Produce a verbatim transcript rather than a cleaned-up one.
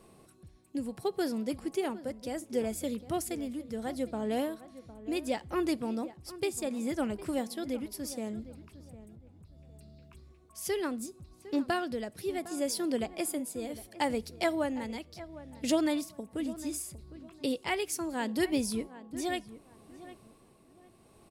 Nous vous proposons d'écouter un podcast de la série Penser les luttes de Radio Parleur, média indépendant spécialisé dans la couverture des luttes sociales. Ce lundi, on parle de la privatisation de la S N C F avec Erwan Manak, journaliste pour Politis, et Alexandra De Bézieux, directrice.